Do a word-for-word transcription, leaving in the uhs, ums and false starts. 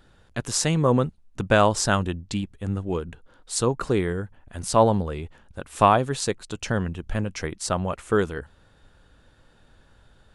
At the same moment the bell sounded deep in the wood, so clear and solemnly that five or six determined to penetrate somewhat further.